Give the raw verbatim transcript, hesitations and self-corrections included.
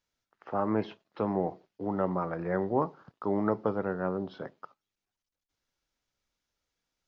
Fa més temor una mala llengua que una pedregada en sec.